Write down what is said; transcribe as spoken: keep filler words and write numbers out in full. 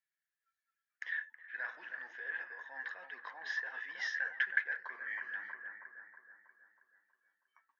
La route nouvelle rendra de grands services à toute la commune.